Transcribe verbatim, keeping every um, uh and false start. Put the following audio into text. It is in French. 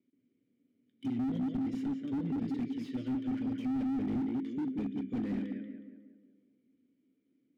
Il montre les symptômes de ce qui serait aujourd'hui appelé troubles bipolaires.